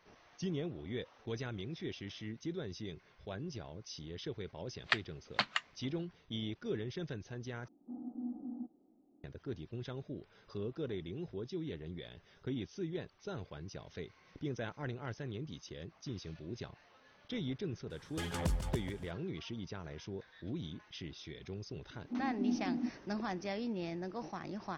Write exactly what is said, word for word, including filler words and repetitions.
今年五月，国家明确实施阶段性缓缴企业社会保险费政策，其中以个人身份参加的个体工商户和各类灵活就业人员可以自愿暂缓缴费，并在二零二三年底前进行补缴。这一政策的出台，对于梁女士一家来说，无疑是雪中送炭。那你想，能缓缴一年，能够缓一缓，